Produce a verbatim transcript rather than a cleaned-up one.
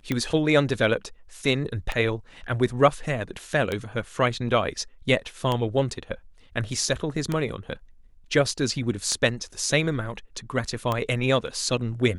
She was wholly undeveloped, thin and pale, and with rough hair that fell over her frightened eyes, yet Farmer wanted her, and he settled his money on her, just as he would have spent the same amount to gratify any other sudden whim.